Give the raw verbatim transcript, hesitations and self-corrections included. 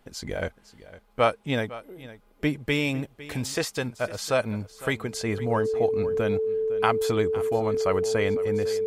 minutes ago. But, you know, but, you know be, being, being consistent at a certain frequency is more important than absolute performance, I would say, in, in this